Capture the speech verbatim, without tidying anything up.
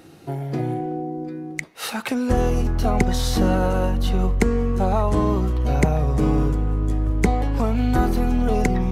If I could lay down beside you, I would, I would. When nothing really